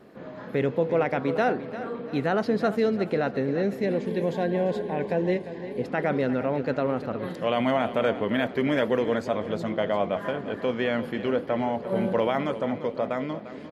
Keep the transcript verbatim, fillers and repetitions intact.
pero poco la capital. Y da la sensación de que la tendencia en los últimos años, alcalde, está cambiando. Ramón, ¿qué tal? Buenas tardes. Hola, muy buenas tardes. Pues mira, estoy muy de acuerdo con esa reflexión que acabas de hacer. Estos días en Fitur estamos comprobando, estamos constatando